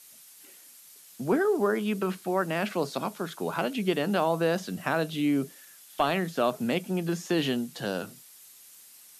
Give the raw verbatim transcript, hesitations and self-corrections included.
Where were you before Nashville Software School? How did you get into all this, and how did you find yourself making a decision to